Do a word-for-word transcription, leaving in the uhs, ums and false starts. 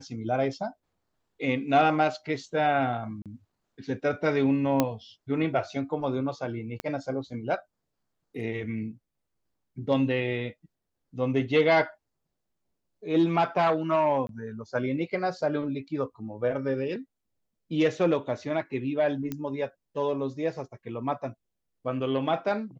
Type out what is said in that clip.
similar a esa, eh, nada más que esta se trata de unos de una invasión como de unos alienígenas, algo similar, eh, donde, donde llega, él mata a uno de los alienígenas, sale un líquido como verde de él, y eso le ocasiona que viva el mismo día todos los días hasta que lo matan. Cuando lo matan,